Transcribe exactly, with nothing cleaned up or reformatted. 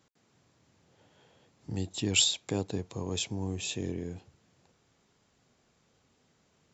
мятеж с пятой по восьмую серию